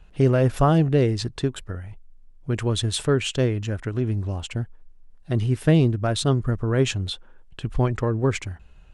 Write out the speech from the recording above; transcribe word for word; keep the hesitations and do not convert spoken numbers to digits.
He lay five days at Tewkesbury, which was his first stage after leaving Gloucester, and he feigned by some preparations to point toward Worcester.